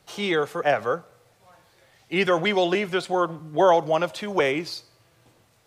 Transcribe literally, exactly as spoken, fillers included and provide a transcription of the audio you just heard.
here forever. Either we will leave this world one of two ways.